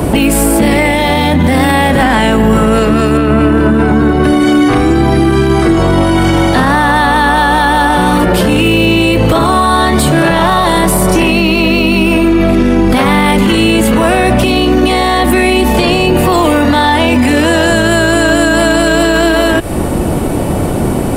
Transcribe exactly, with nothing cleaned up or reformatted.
They said that I would. I'll keep on trusting that He's working everything for my good.